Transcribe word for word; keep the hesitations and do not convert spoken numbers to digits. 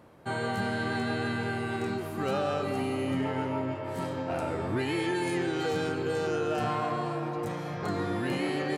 From you, I really learned a lot.